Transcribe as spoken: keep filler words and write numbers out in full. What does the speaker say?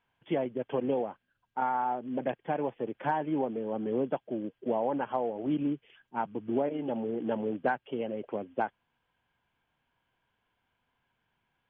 haijatolewa. Uh, madaktari wa serikali wame, wameweza ku, kuwaona hao wawili, uh, Bobi Wine na, na mwenzake anaitwa Zack.